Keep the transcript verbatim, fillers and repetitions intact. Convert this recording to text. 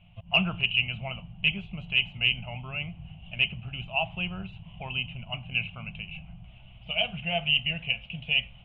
Underpitching is one of the biggest mistakes made in homebrewing, and it can produce off flavors or lead to an unfinished fermentation. So average gravity beer kits can take